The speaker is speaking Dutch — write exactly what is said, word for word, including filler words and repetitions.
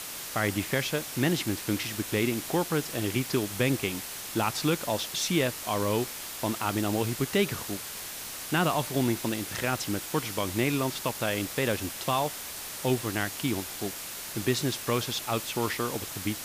waar je diverse managementfuncties bekleedde in corporate en retail banking, laatstelijk als C F R O van A B N AMRO Hypothekengroep. Na de afronding van de integratie met Fortis Bank Nederland stapte hij in tweeduizend twaalf over naar KION Groep, een business process outsourcer op het gebied